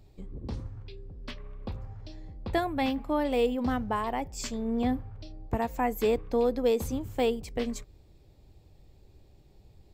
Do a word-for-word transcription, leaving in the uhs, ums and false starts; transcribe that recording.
Também colei uma baratinha para fazer todo esse enfeite pra gente